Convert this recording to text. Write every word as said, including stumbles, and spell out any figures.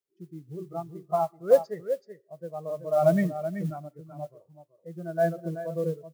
যদি ভুল ভ্রান্তি পাপ রয়েছে অতএব আল্লাহ রাব্বুল আলামিন আমাকে ক্ষমা করুন। এইজন্য লাইলাতুল কদরের